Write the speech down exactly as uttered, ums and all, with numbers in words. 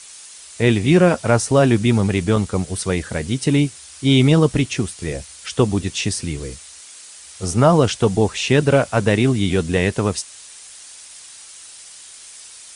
Эльвира росла любимым ребенком у своих родителей и имела предчувствие, что будет счастливой. Знала, что Бог щедро одарил ее для этого.